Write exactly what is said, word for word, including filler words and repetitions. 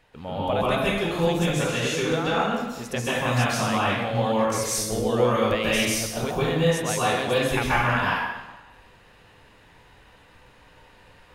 More, but, but I think the cool things that they should have done is definitely have some like more Explorer-based equipment, like where's the camera at?